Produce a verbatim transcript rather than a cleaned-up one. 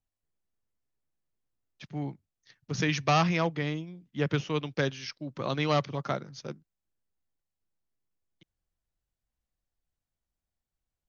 Tipo, você esbarra em alguém e a pessoa não pede desculpa, ela nem olha pra tua cara, sabe?